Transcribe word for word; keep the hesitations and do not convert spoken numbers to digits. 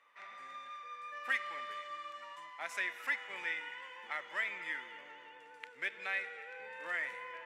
Frequently, I say frequently, I bring you midnight rain.